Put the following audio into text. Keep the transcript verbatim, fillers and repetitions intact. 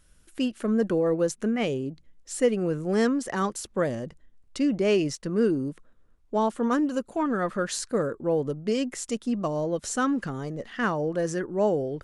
Feet from the door was the maid, sitting with limbs outspread, too dazed to move, while from under the corner of her skirt rolled a big sticky ball of some kind that howled as it rolled.